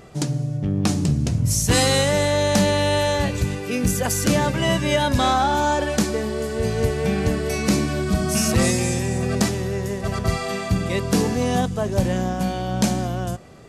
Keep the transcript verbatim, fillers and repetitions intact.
Sed insaciable de amarte, sé que tú me apagarás.